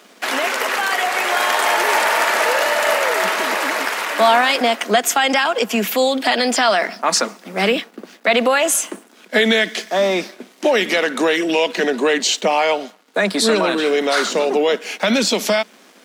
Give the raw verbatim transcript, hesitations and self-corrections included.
Nick DeFod, everyone! Well, all right, Nick, let's find out if you fooled Penn and Teller. Awesome. You ready? Ready, boys? Hey, Nick. Hey. Boy, you got a great look and a great style. Thank you so really, much. Really, really nice all the way. And this is a fat...